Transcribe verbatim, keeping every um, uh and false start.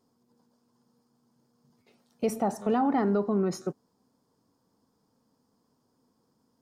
Estás colaborando con nuestro